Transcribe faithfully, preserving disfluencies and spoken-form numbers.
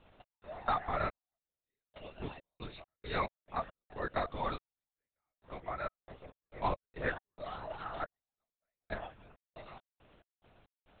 kepada yang bertakun kepada Allah